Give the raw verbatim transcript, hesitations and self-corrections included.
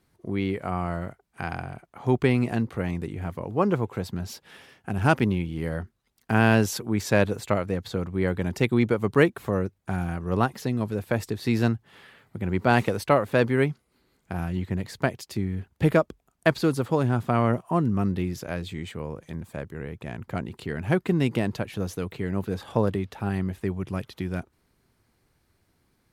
We are uh, hoping and praying that you have a wonderful Christmas and a happy New Year. As we said at the start of the episode, we are going to take a wee bit of a break for uh, relaxing over the festive season. We're going to be back at the start of February. Uh, you can expect to pick up episodes of Holy Half Hour on Mondays as usual in February again, can't you, Kieran? How can they get in touch with us though, Kieran, over this holiday time if they would like to do that?